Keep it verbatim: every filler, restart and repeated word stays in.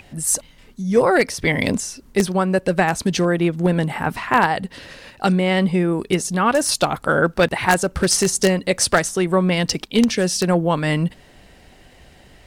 Your experience is one that the vast majority of women have had. A man who is not a stalker, but has a persistent, expressly romantic interest in a woman.